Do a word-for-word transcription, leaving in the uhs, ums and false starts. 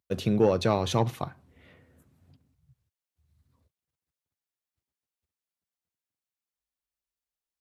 听过叫 Shopify。